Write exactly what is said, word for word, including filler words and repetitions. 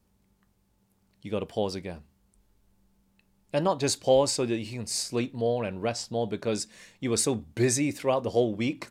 You got to pause again. And not just pause so that you can sleep more and rest more because you were so busy throughout the whole week